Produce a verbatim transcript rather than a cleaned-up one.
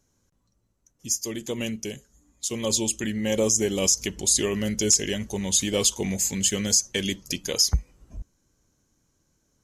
Históricamente, son las dos primeras de las que posteriormente serían conocidas como funciones elípticas.